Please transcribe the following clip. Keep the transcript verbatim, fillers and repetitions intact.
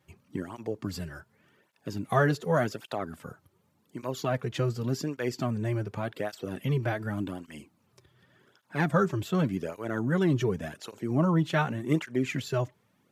your humble presenter. As an artist or as a photographer, you most likely chose to listen based on the name of the podcast without any background on me. I have heard from some of you, though, and I really enjoy that. So if you want to reach out and introduce yourself